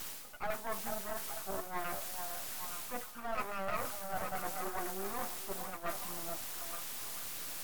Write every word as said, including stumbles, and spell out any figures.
I will do this for six more rows, and I'm going to do one of you, so we're watching this.